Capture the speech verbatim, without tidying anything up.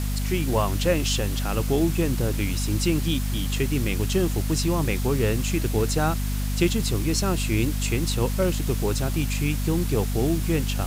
Street 网站审查了国务院的旅行建议，以确定美国政府不希望美国人去的国家。截至九月下旬，全球二十个国家地区拥有国务院场